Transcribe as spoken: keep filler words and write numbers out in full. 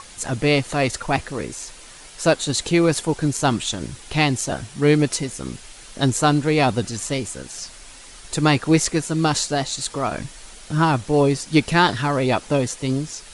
are barefaced quackeries, such as cures for consumption, cancer, rheumatism, and sundry other diseases, to make whiskers and moustaches grow. Ah, boys, you can't hurry up those things.